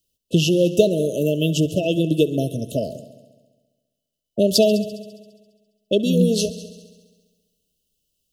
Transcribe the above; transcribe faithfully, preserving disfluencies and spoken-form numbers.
Because you're at dinner, and that means you're probably going to be getting back in the car. You know what I'm saying? Maybe you're